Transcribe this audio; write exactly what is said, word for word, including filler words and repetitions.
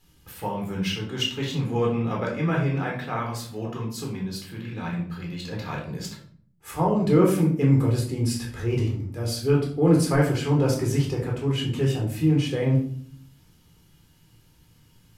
Formwünsche gestrichen wurden, aber immerhin ein klares Votum zumindest für die Laienpredigt enthalten ist. Frauen dürfen im Gottesdienst predigen. Das wird ohne Zweifel schon das Gesicht der katholischen Kirche an vielen Stellen